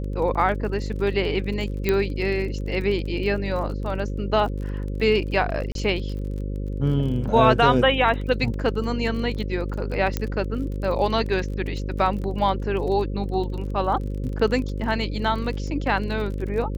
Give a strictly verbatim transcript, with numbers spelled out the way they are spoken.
O arkadaşı böyle evine gidiyor, e, işte evi yanıyor. Sonrasında bir ya, şey Hmm, bu evet adam evet. da yaşlı bir kadının yanına gidiyor. Ka- Yaşlı kadın e, ona gösteriyor işte ben bu mantarı onu buldum falan. Kadın ki- hani inanmak için kendini öldürüyor.